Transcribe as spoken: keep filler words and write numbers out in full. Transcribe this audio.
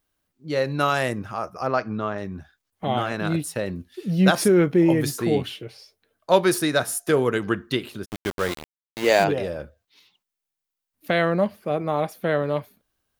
Yeah, nine. I, I like nine. All nine right, out you, of ten. You that's two are being obviously, cautious. Obviously, that's still a ridiculous good rating. Yeah. yeah. Yeah. Fair enough. Uh, no, that's fair enough.